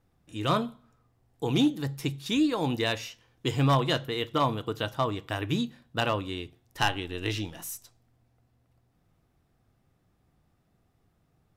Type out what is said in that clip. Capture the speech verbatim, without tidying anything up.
ایران امید و تکیه عمده‌اش به حمایت و اقدام قدرت‌های غربی برای تغییر رژیم است.